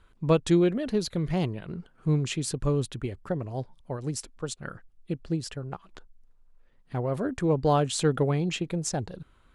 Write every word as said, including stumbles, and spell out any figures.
But to admit his companion, whom she supposed to be a criminal, or at least a prisoner, it pleased her not. However, to oblige Sir Gawain she consented,